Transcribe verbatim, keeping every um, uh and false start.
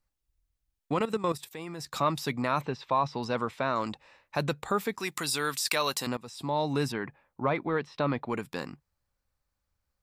One of the most famous Compsognathus fossils ever found had the perfectly preserved skeleton of a small lizard right where its stomach would have been.